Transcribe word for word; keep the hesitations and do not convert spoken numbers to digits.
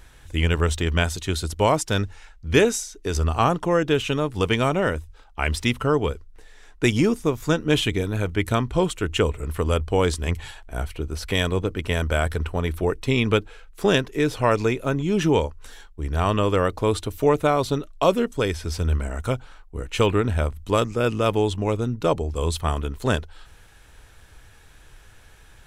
the University of Massachusetts, Boston. This is an encore edition of Living on Earth. I'm Steve Curwood. The youth of Flint, Michigan have become poster children for lead poisoning after the scandal that began back in twenty fourteen, but Flint is hardly unusual. We now know there are close to four thousand other places in America where children have blood lead levels more than double those found in Flint.